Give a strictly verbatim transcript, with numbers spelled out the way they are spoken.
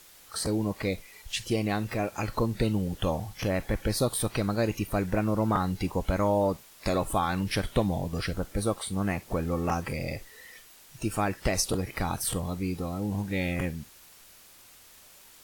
è uno che ci tiene anche al, al contenuto, cioè Peppe Sox che magari ti fa il brano romantico, però te lo fa in un certo modo, cioè Peppe Sox non è quello là che ti fa il testo del cazzo, capito? È uno che